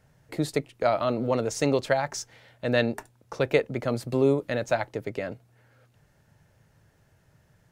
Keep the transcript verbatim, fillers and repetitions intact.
acoustic uh, on one of the single tracks, and then click it, becomes blue, and it's active again.